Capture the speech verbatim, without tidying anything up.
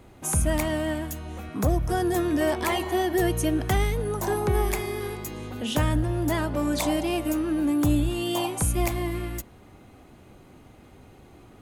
Бұл күнімді айтып өтем ән қылып, жанымда бұл жүрегімнің иесі.